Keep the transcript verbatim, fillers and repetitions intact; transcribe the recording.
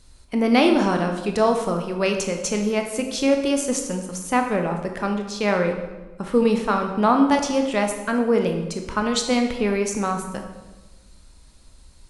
In the neighborhood of Udolpho he waited till he had secured the assistance of several of the condottieri, of whom he found none that he addressed unwilling to punish their imperious master.